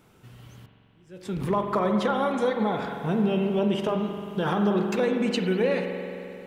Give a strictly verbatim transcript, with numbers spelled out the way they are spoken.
Zet zo'n vlak kantje aan, zeg maar. En dan, wanneer dan de handel een klein beetje beweegt,